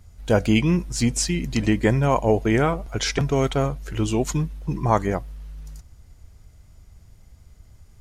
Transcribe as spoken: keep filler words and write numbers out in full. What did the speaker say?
Dagegen sieht sie die Legenda Aurea als Sterndeuter, Philosophen und Magier.